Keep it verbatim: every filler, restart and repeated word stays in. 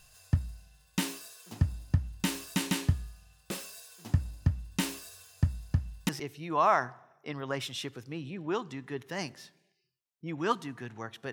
If you are in relationship with me, you will do good things. You will do good works. But